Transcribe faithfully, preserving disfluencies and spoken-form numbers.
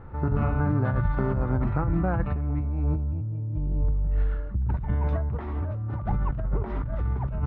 Loving, let the loving come back to me.